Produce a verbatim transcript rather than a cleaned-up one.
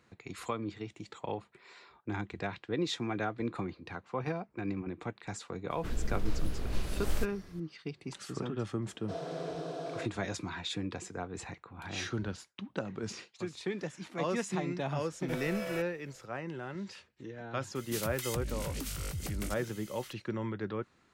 Okay, ich freue mich richtig drauf und habe gedacht, wenn ich schon mal da bin, komme ich einen Tag vorher, dann nehmen wir eine Podcast-Folge auf. Das ist, glaube ich, jetzt unsere vierte, wenn ich richtig zusammen. Vierte oder fünfte. Auf jeden Fall erstmal schön, dass du da bist, Heiko. Hi. Schön, dass du da bist. Stimmt, schön, dass ich bei dir sein darf. Aus dem Ländle ins Rheinland ja. Hast du die Reise heute auf diesen Reiseweg auf dich genommen mit der Deutschen.